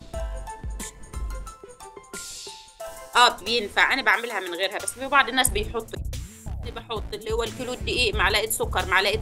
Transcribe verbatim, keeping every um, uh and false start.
اه بينفع، انا بعملها من غيرها، بس في بعض الناس بيحطوا، بحط اللي هو الكيلو دقيق، معلقه سكر، معلقه